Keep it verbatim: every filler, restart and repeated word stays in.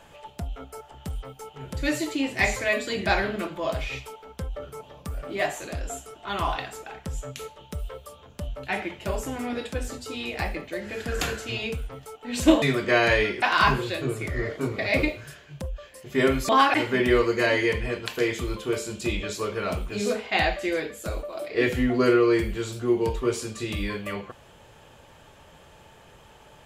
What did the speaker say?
Twisted Tea is exponentially better than a Busch. Yes, it is. On all aspects. I could kill someone with a Twisted Tea. I could drink a Twisted Tea. There's a lot of guy options here, okay? If you haven't seen the video of the guy getting hit in the face with a Twisted Tea, just look it up. Just, you have to, it's so funny. If you literally just Google Twisted Tea, then you'll